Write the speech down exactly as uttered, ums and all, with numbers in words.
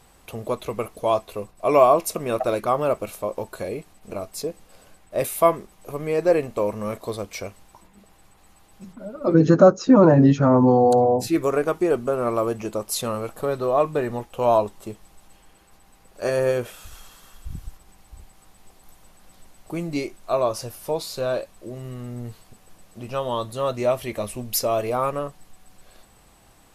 Sono quattro per quattro. Allora, alzami la telecamera per fa... Ok, grazie. E fam... fammi vedere intorno che cosa c'è. La vegetazione, diciamo... Sì, vorrei capire bene la vegetazione, perché vedo alberi molto alti. E... Quindi, allora, se fosse un... diciamo una zona di Africa subsahariana,